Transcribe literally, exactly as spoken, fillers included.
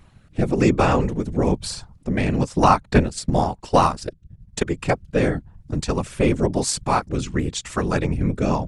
Heavily bound with ropes, the man was locked in a small closet, to be kept there until a favorable spot was reached for letting him go.